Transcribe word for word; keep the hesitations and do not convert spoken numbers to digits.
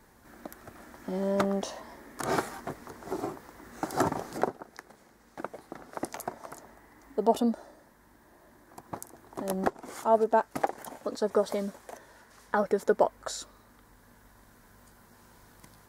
And the bottom, and I'll be back once I've got him out of the box.